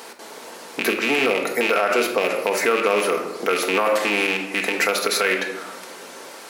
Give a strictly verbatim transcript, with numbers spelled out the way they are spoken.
The green lock in the address bar of your browser does not mean you can trust the site.